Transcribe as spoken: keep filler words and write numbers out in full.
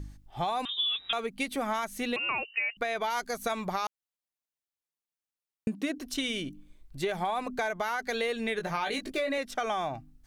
हम अब किछु हासिल पेबाक संभावना चिंतित छी जे हम करबाक लेल निर्धारित केने छलहुँ।